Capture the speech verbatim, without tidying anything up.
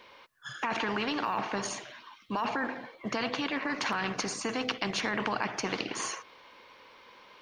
After leaving office, Mofford dedicated her time to civic and charitable activities.